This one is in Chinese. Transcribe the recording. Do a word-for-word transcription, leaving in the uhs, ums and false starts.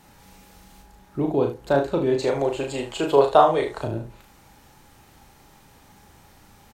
如果在特别节目之际，制作单位可能